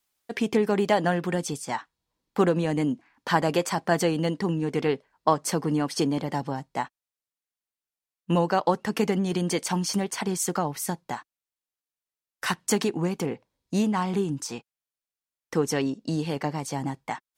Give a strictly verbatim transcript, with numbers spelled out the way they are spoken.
비틀거리다 널브러지자 보로미오는 바닥에 자빠져 있는 동료들을 어처구니 없이 내려다보았다. 뭐가 어떻게 된 일인지 정신을 차릴 수가 없었다. 갑자기 왜들 이 난리인지 도저히 이해가 가지 않았다.